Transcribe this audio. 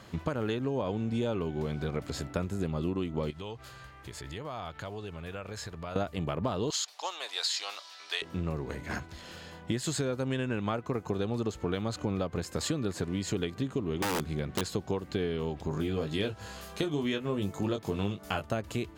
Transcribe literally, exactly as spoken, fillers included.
En paralelo a un diálogo entre representantes de Maduro y Guaidó que se lleva a cabo de manera reservada en Barbados con mediación de Noruega. Y esto se da también en el marco, recordemos, de los problemas con la prestación del servicio eléctrico luego del gigantesco corte ocurrido ayer, que el gobierno vincula con un ataque